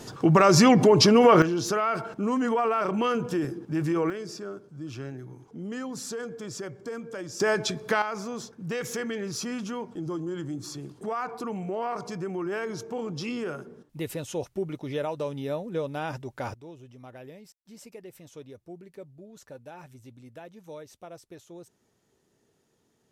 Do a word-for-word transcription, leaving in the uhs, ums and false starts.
O Brasil continua a registrar número alarmante de violência de gênero. mil cento e setenta e sete casos de feminicídio em dois mil e vinte e cinco. Quatro mortes de mulheres por dia. Defensor Público-Geral da União, Leonardo Cardoso de Magalhães, disse que a Defensoria Pública busca dar visibilidade e voz para as pessoas